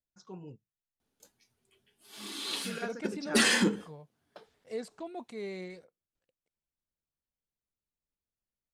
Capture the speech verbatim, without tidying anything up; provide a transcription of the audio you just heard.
común. ¿Sí Creo que sí lo dijo. Es como que